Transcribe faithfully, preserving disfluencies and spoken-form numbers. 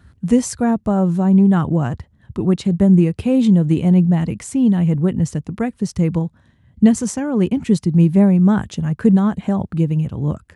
This scrap of I knew not what, but which had been the occasion of the enigmatic scene I had witnessed at the breakfast table, necessarily interested me very much, and I could not help giving it a look.